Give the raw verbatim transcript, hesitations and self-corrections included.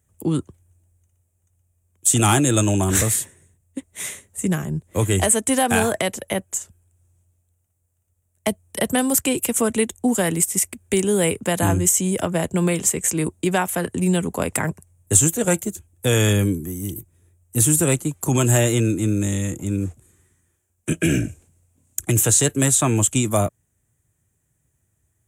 ud? Sin egen eller nogen andres? Sin egen. Okay. Altså det der med, ja. at, at, at, at man måske kan få et lidt urealistisk billede af, hvad der mm. vil sige at være et normalt sexliv. I hvert fald lige når du går i gang. Jeg synes, det er rigtigt. Øh, jeg synes, det er rigtigt. Kunne man have en, en, en, en facet med, som måske var